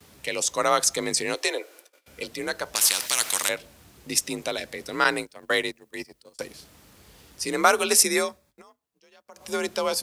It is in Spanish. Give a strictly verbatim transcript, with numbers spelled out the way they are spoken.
que los quarterbacks que mencioné no tienen. Él tiene una capacidad para correr distinta a la de Peyton Manning, Tom Brady, Drew Brees y todos ellos. Sin embargo, él decidió, no, yo ya a partir de ahorita voy a